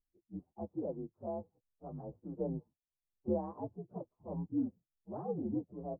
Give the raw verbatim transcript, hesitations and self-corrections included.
I see a request from my students. Their architect compute. Why we need to have